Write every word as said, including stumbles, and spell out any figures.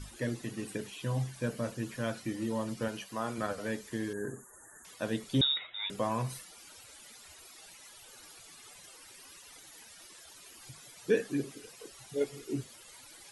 quelques déceptions. Je sais pas si tu as suivi One Punch Man avec, euh, avec qui je pense.